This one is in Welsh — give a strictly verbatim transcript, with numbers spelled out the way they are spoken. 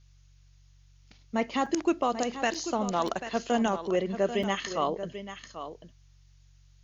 Mae cadw gwybodaeth bersonol y cyfranogwyr yn gyfrinachol yn